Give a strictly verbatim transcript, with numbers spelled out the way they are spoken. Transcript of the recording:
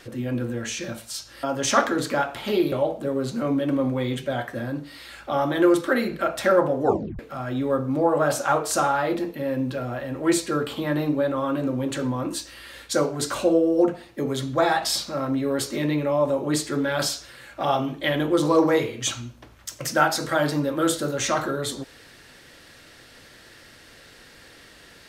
at the end of their shifts. Uh, the shuckers got paid. There was no minimum wage back then. Um, and it was pretty uh, terrible work. Uh, you were more or less outside, and, uh, and oyster canning went on in the winter months. So it was cold, it was wet, um, you were standing in all the oyster mess, um, and it was low wage. It's not surprising that most of the shuckers